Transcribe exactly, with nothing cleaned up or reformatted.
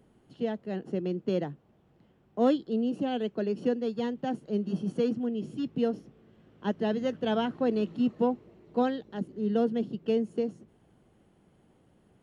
cementera. Hoy inicia la recolección de llantas en dieciséis municipios a través del trabajo en equipo con las y los mexiquenses